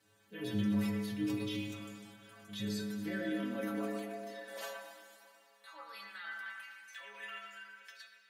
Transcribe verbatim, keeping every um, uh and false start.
There's a duplicate, it's a duplicate Jeep, which is very unlike a Wildcat.